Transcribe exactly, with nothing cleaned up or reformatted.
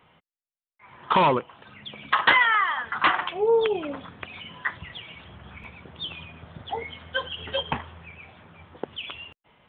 Call it. Ah! Ooh.